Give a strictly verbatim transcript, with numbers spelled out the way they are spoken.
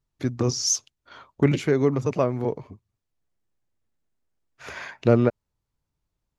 في الدص. كل شويه جول بتطلع من بقه. لا لا.